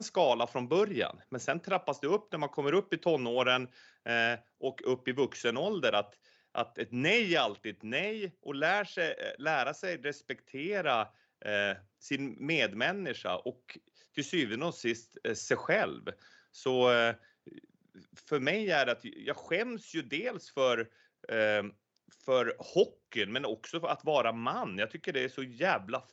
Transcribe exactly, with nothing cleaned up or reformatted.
skala från början. Men sen trappas det upp när man kommer upp i tonåren eh, och upp i vuxen ålder. Att, att ett nej är alltid ett nej. Och lär sig, lära sig respektera eh, sin medmänniska. Och till syvende och sist eh, sig själv. Så eh, för mig är det att jag skäms ju dels för... Eh, för hockeyn men också för att vara man. Jag tycker det är så jävla